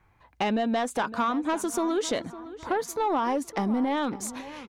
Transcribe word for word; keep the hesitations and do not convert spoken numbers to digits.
M M S dot com has a solution. Personalized M and M's.